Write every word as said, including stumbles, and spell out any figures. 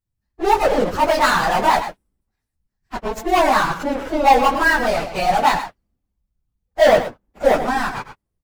เรียกคนอื่นเข้าไปด่าแล้วแบบขับรถช่วยอ่ะคือคืองงมากๆเลยอ่ะแกแล้วแบบโกรธโกรธมากอ่ะ